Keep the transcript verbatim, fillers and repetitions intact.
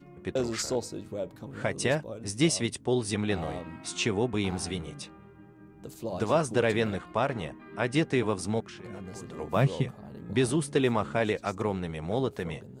Петруша. Хотя, здесь ведь пол земляной, с чего бы им звенеть? Два здоровенных парня, одетые во взмокшие рубахи, без устали махали огромными молотами,